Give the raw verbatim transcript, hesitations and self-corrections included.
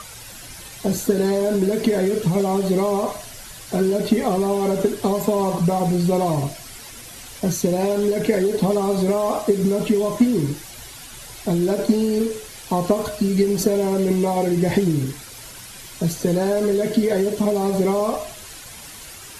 السلام لك أيتها العذراء التي أنارت الآفاق بعد الظلام. السلام لك أيتها العذراء ابنة وقيم التي عتقت جنسنا من نار الجحيم. السلام لك أيتها العذراء